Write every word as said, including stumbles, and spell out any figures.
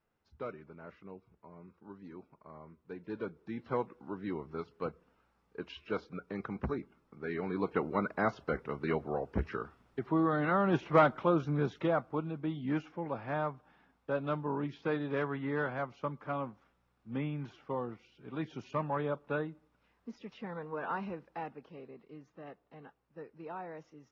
study, the National um, Review. Um, they did a detailed review of this, but it's just incomplete. They only looked at one aspect of the overall picture. If we were in earnest about closing this gap, wouldn't it be useful to have that number restated every year, have some kind of means for at least a summary update? Mister Chairman, what I have advocated is that, and the, the I R S is